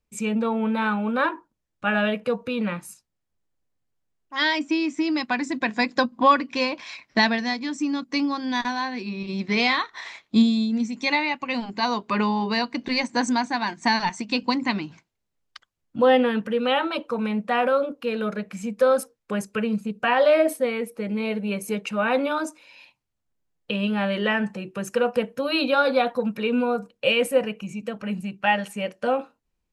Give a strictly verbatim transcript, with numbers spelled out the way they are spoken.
diciendo una a una para ver qué opinas. Ay, sí, sí, me parece perfecto porque la verdad yo sí no tengo nada de idea y ni siquiera había preguntado, pero veo que tú ya estás más avanzada, así que cuéntame. Bueno, en primera me comentaron que los requisitos pues principales es tener dieciocho años en adelante y pues creo que tú y yo ya cumplimos ese requisito principal, ¿cierto?